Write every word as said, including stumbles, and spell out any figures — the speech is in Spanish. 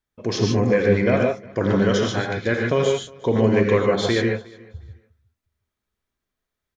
por su modernidad por numerosos arquitectos como Le Corbusier.